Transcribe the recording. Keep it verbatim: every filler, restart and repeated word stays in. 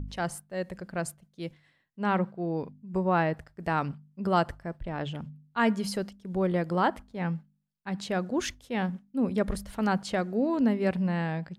часто это как раз-таки на руку бывает, когда гладкая пряжа. Ади все-таки более гладкие, а чиагушки, ну, я просто фанат чиагу, наверное,